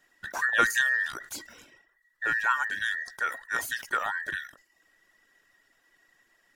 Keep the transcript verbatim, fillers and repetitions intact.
Jag ser ut. Jag gör det inte. Jag fick det aldrig.